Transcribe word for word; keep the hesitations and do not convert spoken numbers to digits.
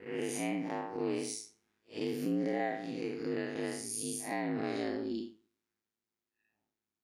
Representa, pues, el fin de la arquitectura clasicista de Valladolid.